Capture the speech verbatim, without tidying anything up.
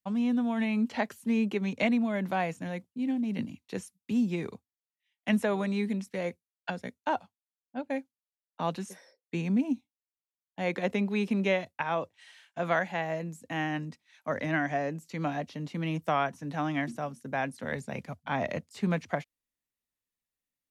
call me in the morning, text me, give me any more advice. And they're like, you don't need any. Just be you. And so when you can just be like, I was like, oh, okay, I'll just be me. Like, I think we can get out of our heads and, or in our heads too much and too many thoughts and telling ourselves the bad stories. Like, I, it's too much pressure.